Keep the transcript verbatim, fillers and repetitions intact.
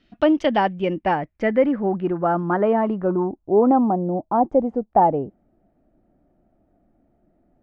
ಪ್ರಪಂಚದಾದ್ಯಂತ ಚದರಿ ಹೋಗಿರುವ ಮಲಯಾಳಿಗಳು ಓಣಂ ಅನ್ನು ಆಚರಿಸುತ್ತಾರೆ.